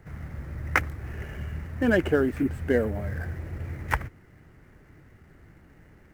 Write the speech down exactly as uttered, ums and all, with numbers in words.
And I carry some spare wire.